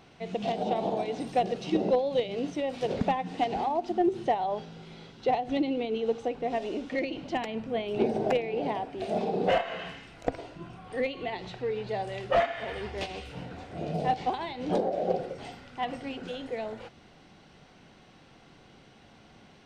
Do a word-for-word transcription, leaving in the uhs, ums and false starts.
At the Pet Shop Boys, we've got the two Goldens who have the back pen all to themselves. Jasmine and Minnie looks like they're having a great time playing. They're very happy. Great match for each other, the Golden girls. Have fun. Have a great day, girls.